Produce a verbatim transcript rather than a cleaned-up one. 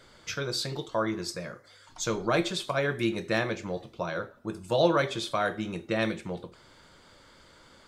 Make sure the single target is there. So Righteous Fire being a damage multiplier, with Vol Righteous Fire being a damage multiplier.